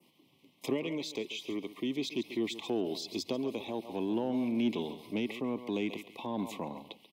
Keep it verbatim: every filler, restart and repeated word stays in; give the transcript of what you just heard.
Threading the stitch through the previously pierced holes is done with the help of a long needle made from a blade of palm frond.